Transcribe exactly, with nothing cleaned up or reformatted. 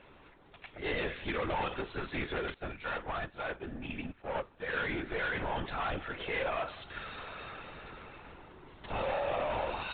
If you don't know what this is, these are the set of drag lines I've been needing for a very, very long time for Chaos.